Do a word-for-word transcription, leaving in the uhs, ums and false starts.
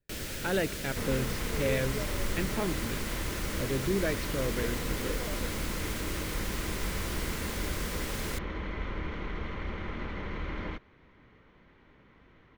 I like apples, pears, and pumpkins, but I do like strawberries too.